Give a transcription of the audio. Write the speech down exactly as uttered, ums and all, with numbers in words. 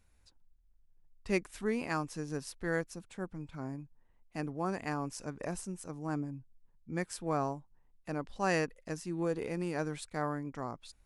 Take three ounces of spirits of turpentine and one ounce of essence of lemon, mix well, and apply it as you would any other scouring drops.